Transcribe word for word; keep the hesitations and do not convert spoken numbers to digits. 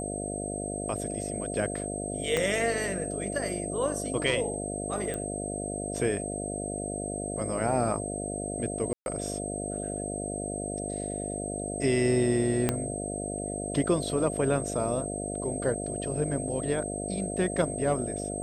Facilísimo, Jack. Bien, estuviste ahí. dos de cinco. Okay. Va bien. Sí. Bueno, ahora me toca. Dale, dale. Eh, ¿Qué consola fue lanzada con cartuchos de memoria intercambiables